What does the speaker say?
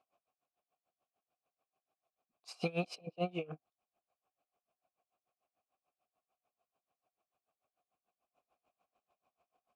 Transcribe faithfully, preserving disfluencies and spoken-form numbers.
Sim, sim, entendi.